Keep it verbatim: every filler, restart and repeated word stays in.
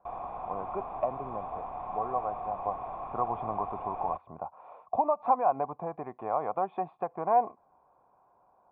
오늘 끝 엔딩 멘트 뭘로 갈지 한번 들어보시는 것도 좋을 것 같습니다. 코너 참여 안내부터 해드릴게요. 여덟 시에 시작되는